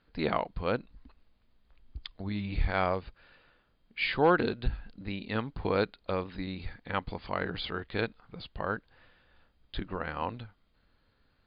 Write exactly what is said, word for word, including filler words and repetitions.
the output. We have shorted the input of the amplifier circuit, this part, to ground.